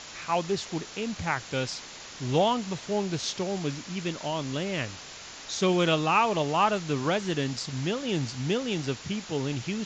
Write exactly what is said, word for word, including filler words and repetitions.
how this would impact us long before the storm was even on land. So it allowed a lot of the residents, millions, millions of people in Houston,